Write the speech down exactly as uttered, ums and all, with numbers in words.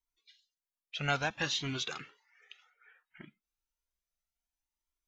So now that piston is done.